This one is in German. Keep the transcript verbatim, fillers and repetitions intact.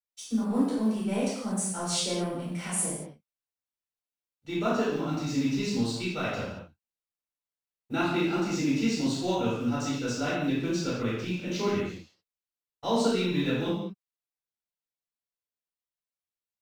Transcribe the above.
Rund um die Weltkunstausstellung in Kassel. Debatte um Antisemitismus geht weiter. Nach den Antisemitismusvorwürfen hat sich das leitende Künstlerkollektiv entschuldigt. Außerdem will der Bund